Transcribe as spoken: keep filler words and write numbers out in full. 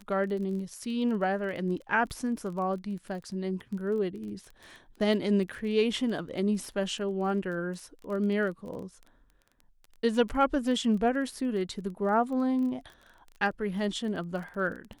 gardening is seen rather in the absence of all defects and incongruities than in the creation of any special wonders or miracles. Is a proposition better suited to the groveling apprehension of the herd.